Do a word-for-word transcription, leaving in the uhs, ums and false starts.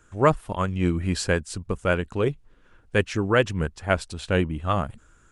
"Rough on you," he said sympathetically, "that your regiment has to stay behind."